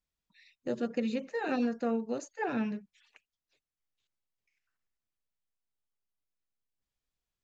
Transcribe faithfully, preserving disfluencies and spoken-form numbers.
Eu tô acreditando, eu tô gostando.